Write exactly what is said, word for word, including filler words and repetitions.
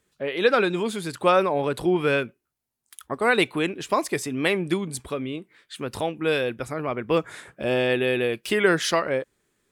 Euh, et là, dans le nouveau Suicide Squad, on retrouve euh, encore Harley Quinn. Je pense que c'est le même dude du premier. Je me trompe, là, le personnage, je me rappelle pas. Euh, le, le Killer Shark... Euh,